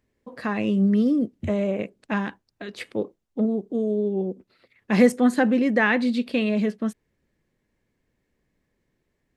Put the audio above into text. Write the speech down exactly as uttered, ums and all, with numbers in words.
colocar em mim é, a, a, tipo, o, o, a responsabilidade de quem é responsável